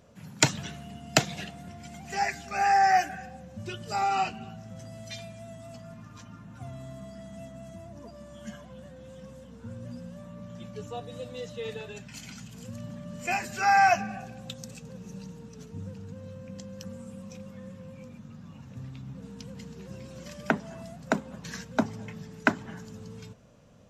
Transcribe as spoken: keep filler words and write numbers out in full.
Desmond! Tutlan! Bir kısabilir miyiz şeyleri? Ses ver!